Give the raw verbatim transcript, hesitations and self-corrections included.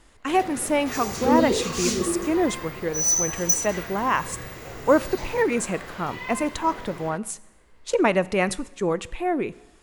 I have been saying how glad I should be if the Skinners were here this winter instead of last, or if the Perrys had come, as I talked of once. She might have danced with George Perry,